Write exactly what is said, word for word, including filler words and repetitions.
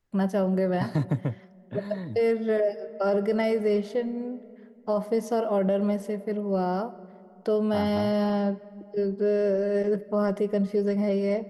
रखना चाहूंगे मैं। या फिर ऑर्गेनाइजेशन, ऑफिस और ऑर्डर में से फिर हुआ तो हाँ हाँ। मैं, बहुत ही कंफ्यूजिंग है ये।